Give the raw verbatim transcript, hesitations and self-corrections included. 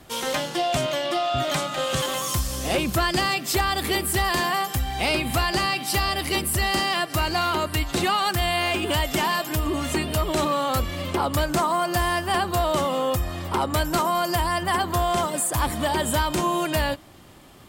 ای فلک چرخته ای فلک چرخته بلا به جان ای عجب روزگار همه ناله نوا همه ناله نوا سخت زمونه